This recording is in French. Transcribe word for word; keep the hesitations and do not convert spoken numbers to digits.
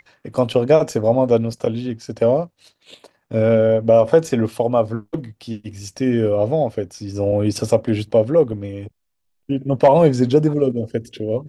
Et quand tu regardes, c'est vraiment de la nostalgie, et cetera. Euh, bah, en fait, c'est le format vlog qui existait euh, avant, en fait. Ils ont, ça s'appelait juste pas vlog, mais nos parents, ils faisaient déjà des vlogs, en fait, tu vois.